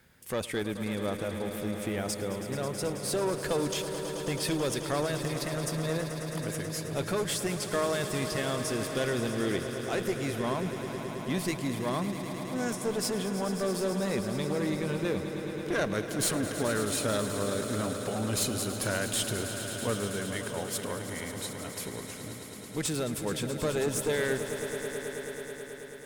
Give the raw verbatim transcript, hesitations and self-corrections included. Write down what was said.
frustrated me about that whole fiasco. You know, so so a coach thinks, who was it, Karl Anthony Towns who made it? I think so. A coach thinks Karl Anthony Towns is better than Rudy. I think he's wrong. You think he's wrong? Well, that's the decision one bozo made. I mean, what are you going to do? Yeah, but some players have, uh, you know, bonuses attached to whether they make all-star games and that sort of thing. Which is unfortunate, but is there...